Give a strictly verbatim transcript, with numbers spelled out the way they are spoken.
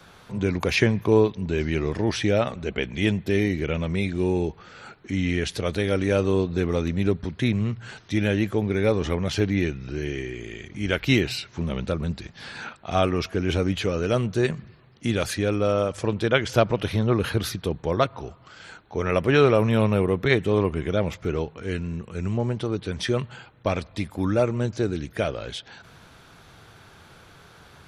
de Lukashenko, de Bielorrusia, dependiente y gran amigo y estratega aliado de Vladimir Putin, tiene allí congregados a una serie de iraquíes, fundamentalmente, a los que les ha dicho adelante, ir hacia la frontera que está protegiendo el ejército polaco, con el apoyo de la Unión Europea y todo lo que queramos, pero en, en un momento de tensión particularmente delicada. Es